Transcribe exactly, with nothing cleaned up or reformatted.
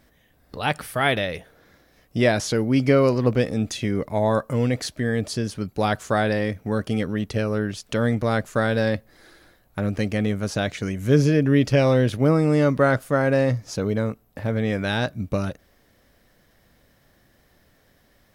Black Friday. Yeah, so we go a little bit into our own experiences with Black Friday, working at retailers during Black Friday. I don't think any of us actually visited retailers willingly on Black Friday, so we don't have any of that, but